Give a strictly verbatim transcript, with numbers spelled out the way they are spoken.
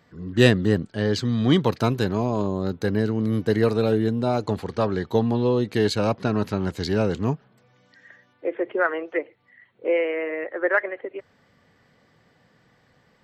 Bien, bien. Es muy importante, ¿no? Tener un interior de la vivienda confortable, cómodo y que se adapte a nuestras necesidades, ¿no? Efectivamente. Eh, es verdad que en este tiempo